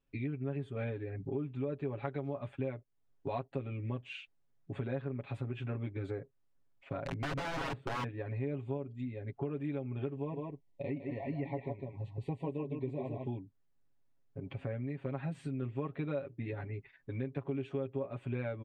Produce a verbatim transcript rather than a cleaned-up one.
يجي في دماغي سؤال، يعني بقول دلوقتي هو الحكم وقف لعب وعطل الماتش وفي الاخر ما اتحسبتش ضربه جزاء. فجه بقى السؤال، يعني هي الفار دي، يعني الكرة دي لو من غير فار اي اي اي حكم هيصفر ضربه جزاء على طول. انت فاهمني؟ فانا حاسس ان الفار كده بي- يعني ان انت كل شويه توقف لعب